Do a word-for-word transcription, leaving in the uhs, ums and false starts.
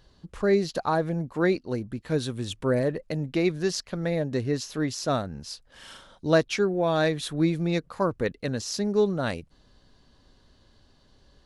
praised Ivan greatly because of his bread and gave this command to his three sons: "Let your wives weave me a carpet in a single night."